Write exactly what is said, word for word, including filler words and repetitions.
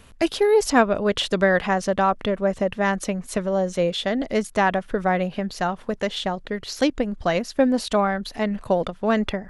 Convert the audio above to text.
A curious habit which the bird has adopted with advancing civilization is that of providing himself with a sheltered sleeping place from the storms and cold of winter.